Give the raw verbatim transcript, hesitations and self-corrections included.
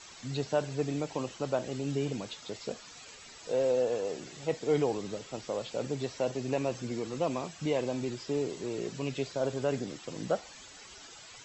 cesaret edebilme konusunda ben emin değilim açıkçası. Ee, hep öyle olur zaten savaşlarda. Cesaret edilemez gibi görünür ama bir yerden birisi e, bunu cesaret eder günün sonunda.